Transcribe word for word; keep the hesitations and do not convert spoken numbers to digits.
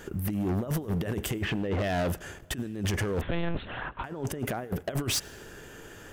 the level of dedication they have to the Ninja Turtle fans, I don't think I have ever seen